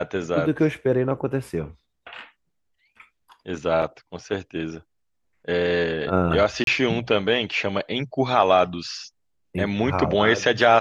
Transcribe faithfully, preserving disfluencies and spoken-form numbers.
Tudo que eu exato, esperei não aconteceu. exato, com certeza. É, eu Ah, assisti um também que chama Encurralados. É muito bom. Esse é de, encurralados. a-